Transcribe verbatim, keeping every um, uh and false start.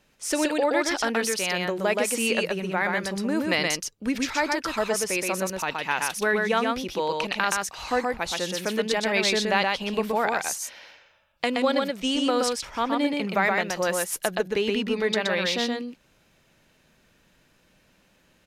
So, so in, in order, order to understand, understand the legacy of the environmental movement, we've, we've tried, tried to carve a space on this podcast where young people can ask hard questions from the generation that came before us. And, and one, one of the most prominent environmentalists of the baby boomer generation